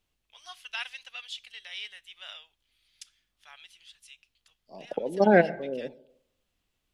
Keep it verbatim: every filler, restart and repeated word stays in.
والله افرض عارف انت بقى مشاكل العيلة دي بقى و... فعمتي مش هتيجي، طب ليه آه، يا عمتي، انا والله بحبك يعني.